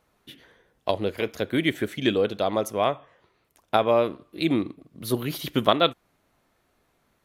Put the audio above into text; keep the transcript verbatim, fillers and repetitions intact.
auch eine Tragödie für viele Leute damals war. Aber eben, so richtig bewandert